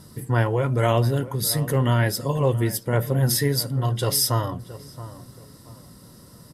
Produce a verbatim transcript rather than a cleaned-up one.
If my web browser could synchronize all of its preferences, not just some.